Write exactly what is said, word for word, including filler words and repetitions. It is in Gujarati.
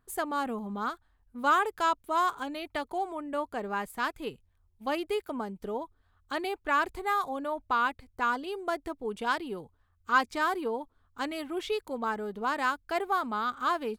સમારોહમાં વાળ કાપવા અને ટકોમુંડો કરવા સાથે વૈદિક મંત્રો અને પ્રાર્થનાઓનો પાઠ તાલીમબદ્ધ પૂજારીઓ, આચાર્યો અને ઋષિકુમારો દ્વારા કરવામાં આવે